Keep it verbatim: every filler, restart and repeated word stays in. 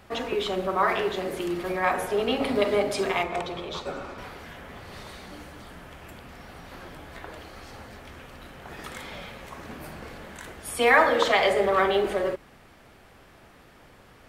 Contribution from our agency for your outstanding commitment to ag education. Sarah Lucia is in the running for the